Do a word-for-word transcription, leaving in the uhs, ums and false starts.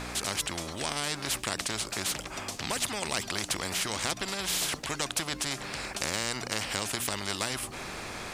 as to why this practice is much more likely to ensure happiness, productivity, and a healthy family life